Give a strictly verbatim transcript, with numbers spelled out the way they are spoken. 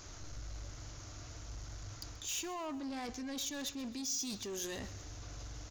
че блядь ты начнешь меня бесить уже